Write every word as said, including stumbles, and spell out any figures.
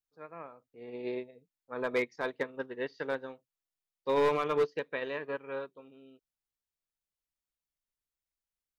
रहा था कि मतलब एक साल के अंदर विदेश चला जाऊं। तो मतलब उसके पहले अगर तुम